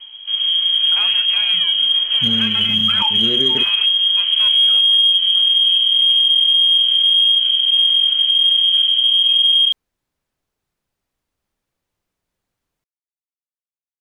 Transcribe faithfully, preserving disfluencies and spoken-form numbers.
हम्म, ये भी एक